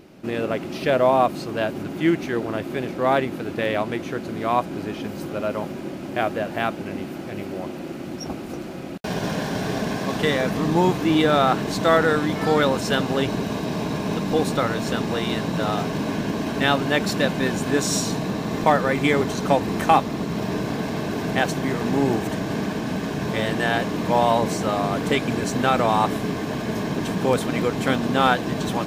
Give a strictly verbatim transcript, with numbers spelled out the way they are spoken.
that I can shut off so that in the future when I finish riding for the day, I'll make sure it's in the off position so that I don't have that happen any, anymore. Okay, I've removed the uh, starter recoil assembly, the pull starter assembly, and uh, now the next step is this part right here, which is called the cup, has to be removed, and that involves uh, taking this nut off, which of course when you go to turn the nut, it just wants